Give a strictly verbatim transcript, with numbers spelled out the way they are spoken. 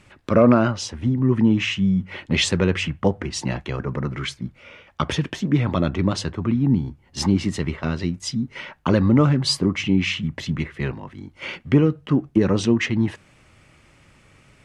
Pro nás výmluvnější než sebelepší popis nějakého dobrodružství. A před příběhem pana Dimase to byl jiný, z něj sice vycházející, ale mnohem stručnější příběh filmový. Bylo tu i rozloučení v